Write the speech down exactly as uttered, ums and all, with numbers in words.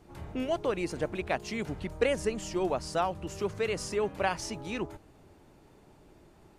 Um motorista de aplicativo que presenciou o assalto se ofereceu para seguir o